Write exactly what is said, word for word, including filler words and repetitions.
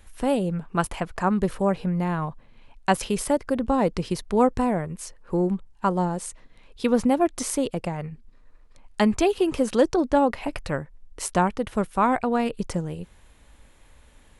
Fame must have come before him now, as he said goodbye to his poor parents, whom, alas, he was never to see again, and taking his little dog Hector, started for far-away Italy.